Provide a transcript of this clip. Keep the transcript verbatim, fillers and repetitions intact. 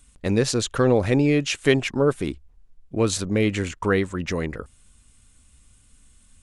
And this, as Colonel Heneage Finch Murphy, was the Major's grave rejoinder.